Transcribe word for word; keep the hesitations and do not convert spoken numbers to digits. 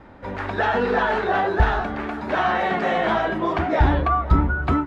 La la la la, la N al mundial.